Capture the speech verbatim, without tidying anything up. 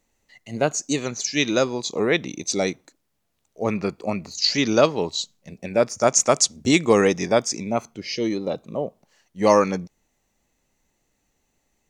And that's even three levels already. It's like on the on the three levels, and, and that's that's that's big already. That's enough to show you that no, you are on a